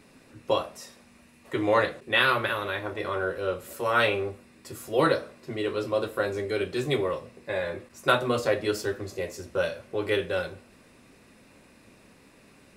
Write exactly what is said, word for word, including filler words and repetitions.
But, good morning. Now Mal and I have the honor of flying to Florida to meet up with some other friends and go to Disney World. And it's not the most ideal circumstances, but we'll get it done.